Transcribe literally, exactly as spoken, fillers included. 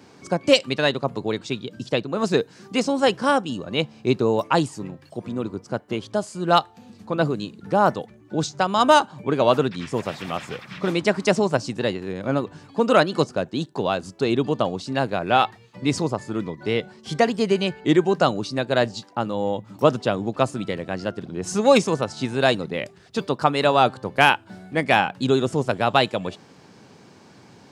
使ってメタナイトカップ攻略していきたいと思います。で、その際カービィはね、えっと、アイスのコピー能力使ってひたすらこんな風にガードをしたまま俺がワドルディ操作します。これめちゃくちゃ操作しづらいですね。あのコントローラーにこ使っていっこはずっと L ボタンを押しながらで操作するので、左手でね L ボタンを押しながらあのー、ワドちゃん動かすみたいな感じになってるのですごい操作しづらいので、ちょっとカメラワークとかなんかいろいろ操作がばいかもしれない